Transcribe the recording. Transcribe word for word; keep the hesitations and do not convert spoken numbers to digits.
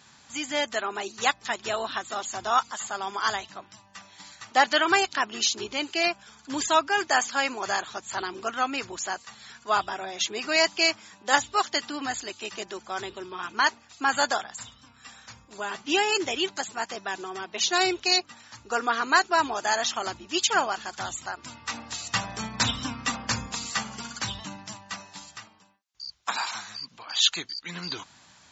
عزیز درامه یک قریه و هزار صدا، السلام علیکم. در درامه قبلی شنیدین که موسیگل دستهای مادر خود صنمگل را می بوسد و برایش می گوید که دستپخت تو مثل کیک دکان گل محمد مزه‌دار است. و بیایین در این قسمت برنامه بشنویم که گل محمد و مادرش خاله بیبی چرا ورخطا هستند. باش که ببینم دو